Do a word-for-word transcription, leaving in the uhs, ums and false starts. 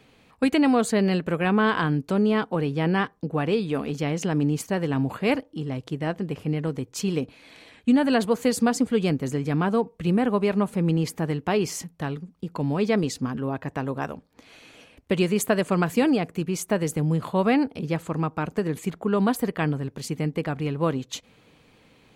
Hoy tenemos en el programa a Antonia Orellana Guarello. Ella es la ministra de la Mujer y la Equidad de Género de Chile y una de las voces más influyentes del llamado primer gobierno feminista del país, tal y como ella misma lo ha catalogado. Periodista de formación y activista desde muy joven, ella forma parte del círculo más cercano del presidente Gabriel Boric.